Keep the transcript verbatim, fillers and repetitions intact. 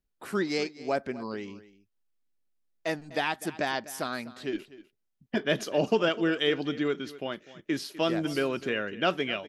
create weaponry, and that's a bad sign too. That's all that we're able to do at this point is fund yes. the military, nothing else.